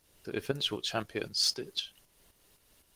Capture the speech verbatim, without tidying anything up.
The eventual champion, Stitch.